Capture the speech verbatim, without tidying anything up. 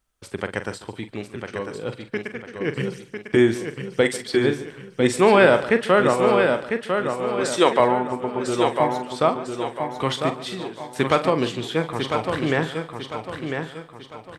C'était pas catastrophique, non, c'était pas catastrophique, non, c'était pas catastrophique. C'est c'est pas exceptionnel. Mais sinon, ouais, après, tu vois, genre, ouais, après, tu vois, genre, aussi en parlant de l'enfance, tout ça, quand j'étais petit, c'est pas toi, mais je me souviens quand j'étais en primaire, quand j'étais en primaire,